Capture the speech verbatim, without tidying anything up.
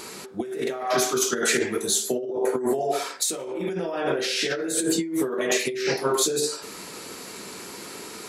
with a doctor's prescription, with his full approval. So even though I'm going to share this with you for educational purposes,